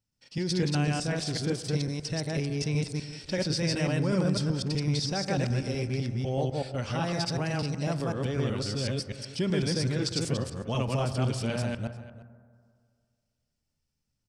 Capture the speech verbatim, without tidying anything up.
Houston nine, Texas fifteen, Tech eighteen, Texas A and M women's hoops team second in the A P poll, their highest ranking ever, Baylor sixth. Jimmy Vincent Christopher, one oh five to the fan.